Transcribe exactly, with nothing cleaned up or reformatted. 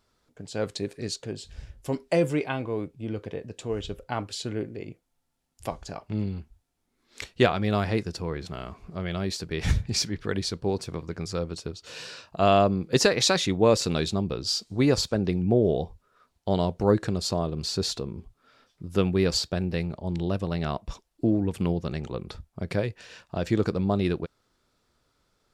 Conservative is because from every angle you look at it, the Tories have absolutely fucked up. Mm. Yeah, I mean, I hate the Tories now. I mean, I used to be used to be pretty supportive of the Conservatives. Um, it's it's actually worse than those numbers. We are spending more on our broken asylum system than we are spending on levelling up all of Northern England. Okay, uh, if you look at the money that we're